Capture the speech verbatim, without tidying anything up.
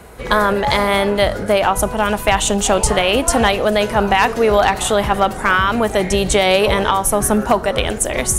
Um, and they also put on a fashion show today. Tonight when they come back, we will actually have a prom with a D J and also some polka dancers.